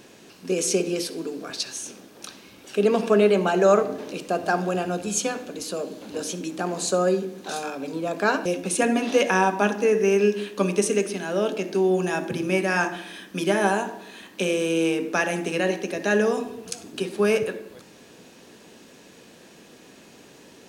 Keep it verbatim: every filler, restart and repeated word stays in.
de series uruguayas. Queremos poner en valor esta tan buena noticia, por eso los invitamos hoy a venir acá. Especialmente a parte del comité seleccionador que tuvo una primera mirada eh, para integrar este catálogo, que fue